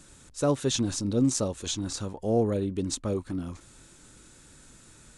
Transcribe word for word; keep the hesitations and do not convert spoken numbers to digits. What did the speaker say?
Selfishness and unselfishness have already been spoken of.